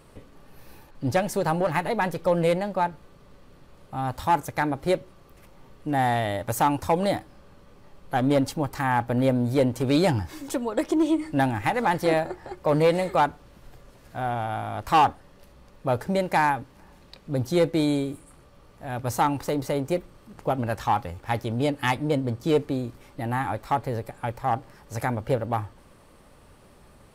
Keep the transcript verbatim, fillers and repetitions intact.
chẳng xui thầm muốn hãy đấy ban chỉ con nên nó con thọt sẽ cam bạc phiếp này và xong thống nè tại miền một thà và niềm yên thì ví rằng chụp một đôi kia nâng hãy đấy bạn chia còn nên nên còn thọt bởi cái miền ca bên chia pi và xong xem xem tiết quạt mình là thọt này phải chỉ miền ai miền bên chia pi nhà na ở thọt thì ở thọt sẽ cam bạc phiếp là bao